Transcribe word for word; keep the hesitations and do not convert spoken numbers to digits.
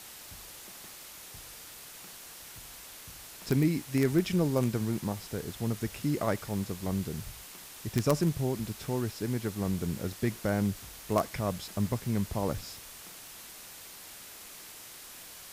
To me, the original London Routemaster is one of the key icons of London. It is as important to tourists' image of London as Big Ben, Black Cabs and Buckingham Palace.